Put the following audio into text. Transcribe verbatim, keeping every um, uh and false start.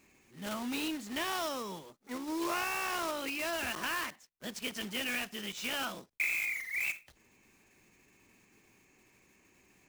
No means no! Whoa, you're hot! Let's get some dinner after the show.